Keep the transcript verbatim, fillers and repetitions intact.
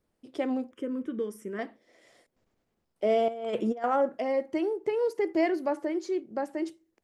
que é muito, que é muito doce, né? É, e ela é, tem, tem uns temperos bastante, bastante